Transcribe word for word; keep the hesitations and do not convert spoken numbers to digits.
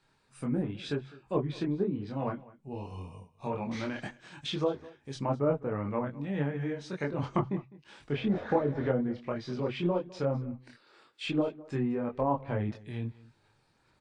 for me. She said, oh, have you seen these? And I went, whoa, hold on a minute. She's like, it's my birthday. And I went, yeah, yeah, yeah, it's okay, don't worry. But she's quite into going these places. Well, she liked, um, she liked the uh, barcade in